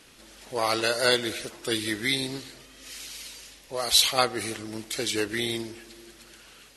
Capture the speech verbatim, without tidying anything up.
وعلى آله الطيبين وأصحابه المنتجبين